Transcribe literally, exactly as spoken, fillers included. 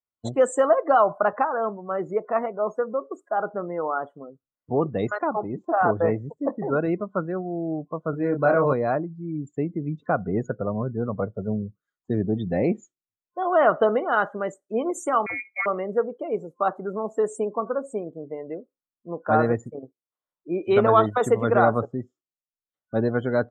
Acho que ia ser legal pra caramba, mas ia carregar o servidor dos caras também, eu acho, mano. Pô, dez cabeças, pô. Já existe servidor aí pra fazer o. pra fazer Battle Royale de cento e vinte cabeças, pelo amor de Deus, não pode fazer um servidor de dez? Não, é, eu também acho, mas inicialmente, pelo menos eu vi que é isso. As partidas vão ser cinco contra cinco, entendeu? No caso, assim. E ele eu acho que vai ser de graça. Mas ele vai jogar